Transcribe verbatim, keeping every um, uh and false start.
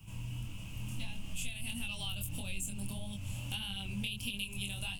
Yeah, Shanahan had a lot of poise in the goal, um, maintaining, you know, that